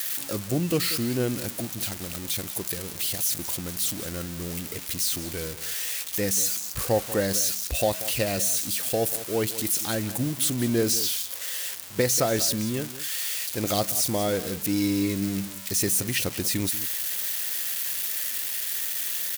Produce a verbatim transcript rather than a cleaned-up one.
Wunderschönen äh, guten Tag, meine Damen und Herren, Gott und herzlich willkommen zu einer neuen Episode des Progress Podcasts. Ich hoffe, euch geht's allen gut, zumindest besser als mir. Denn ratet mal, wen es jetzt erwischt hat, beziehungsweise